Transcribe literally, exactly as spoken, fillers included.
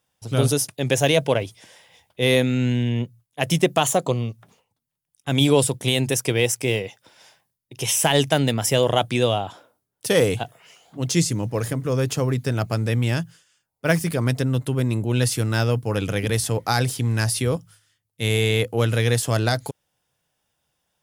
Entonces, claro. empezaría por ahí. Eh, ¿A ti te pasa con amigos o clientes que ves que, que saltan demasiado rápido a... Sí, a... muchísimo. Por ejemplo, de hecho, ahorita en la pandemia prácticamente no tuve ningún lesionado por el regreso al gimnasio eh, o el regreso al A C O.